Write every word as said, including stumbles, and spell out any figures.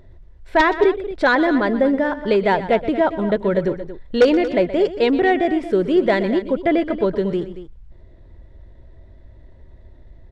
Fabric చాలా మందంగా లేదా గట్టిగా ఉండకూడదు, లేనట్లయితే ఎంబ్రాయిడరీ సూది దానిని కుట్టలేకపోతుంది.